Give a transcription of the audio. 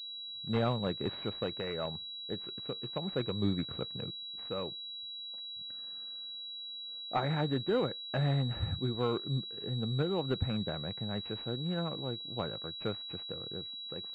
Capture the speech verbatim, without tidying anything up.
You know, like it's just like a um, it's it's it's almost like a movie clip note. So I had to do it, and we were in the middle of the pandemic, and I just said, you know, like whatever, just just do it. It's like